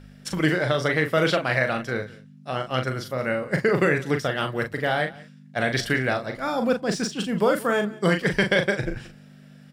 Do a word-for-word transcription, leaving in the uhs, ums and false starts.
somebody, I was like, hey, Photoshop my head onto uh, onto this photo where it looks like I'm with the guy. And I just tweeted out like, oh, I'm with my sister's new boyfriend. Like,